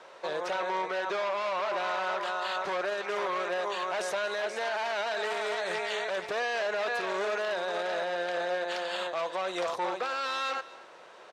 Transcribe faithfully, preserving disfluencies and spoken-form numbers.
تموم دورم پر نور حسن ابن علی امپراتوره آقای خوبم